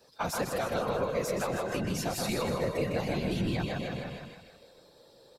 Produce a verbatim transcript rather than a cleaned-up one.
acerca de todo lo que es la optimización de tiendas en línea.